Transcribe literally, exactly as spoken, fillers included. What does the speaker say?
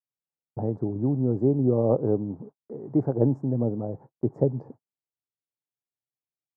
Weil so Junior, Senior, ähm, äh, Differenzen, nennen wir sie mal dezent